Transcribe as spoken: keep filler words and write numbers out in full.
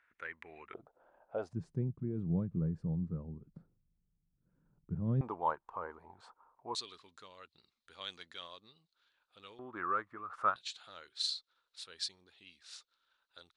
they bordered, as distinctly as white lace on velvet. Behind the white palings was a little garden. Behind the garden, an old irregular thatched house facing the heath, and